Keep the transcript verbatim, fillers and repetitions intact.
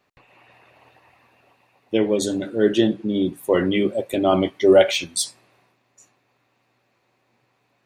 There was an urgent need for new economic directions.